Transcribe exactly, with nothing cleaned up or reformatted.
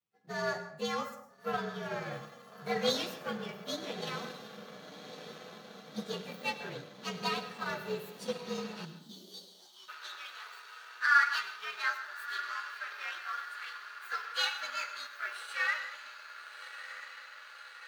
The nails from your, the layers from your fingernail begin to separate, and that causes chipping and healing. Uh, and your nails will stay long for a very long time. So definitely, for sure,